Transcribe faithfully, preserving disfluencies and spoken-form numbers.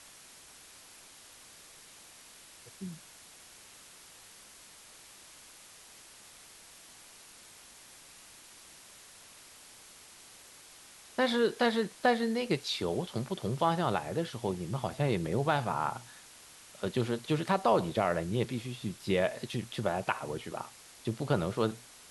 嗯。但是但是但是那个球从不同方向来的时候，你们好像也没有办法，呃，就是就是他到你这儿了，你也必须去接，去去把它打过去吧，就不可能说